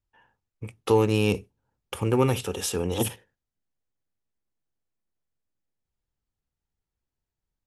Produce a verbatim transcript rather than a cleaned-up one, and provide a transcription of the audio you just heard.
本当に、とんでもない人ですよね。